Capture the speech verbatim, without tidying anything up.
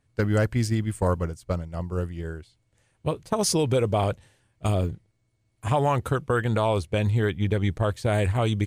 W I P Z before, but it's been a number of years. Well, tell us a little bit about uh, how long Kurt Bergendahl has been here at U W Parkside, how you